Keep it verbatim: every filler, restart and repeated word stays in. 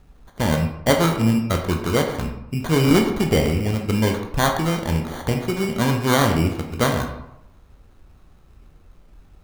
From evergreen upward direction until it is today one of the most popular and extensively owned varieties of the dog.